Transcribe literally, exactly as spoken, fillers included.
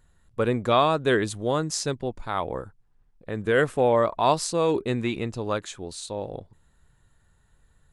But in God there is one simple power, and therefore also in the intellectual soul.